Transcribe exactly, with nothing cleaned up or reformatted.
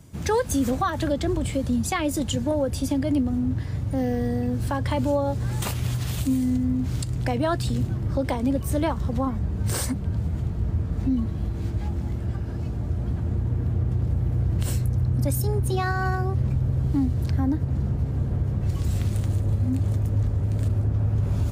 周几的话，这个真不确定。下一次直播我提前跟你们，呃，发开播，嗯，改标题和改那个资料，好不好？嗯，我在新疆，嗯，好呢。